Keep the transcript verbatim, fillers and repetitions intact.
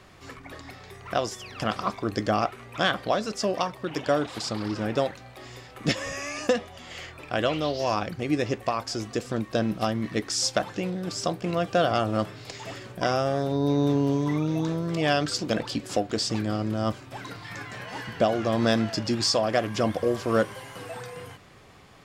That was kind of awkward to guard. Ah, why is it so awkward to guard for some reason? I don't... I don't know why. Maybe the hitbox is different than I'm expecting or something like that. I don't know. Um, yeah, I'm still gonna keep focusing on uh, Beldum, and to do so I gotta jump over it.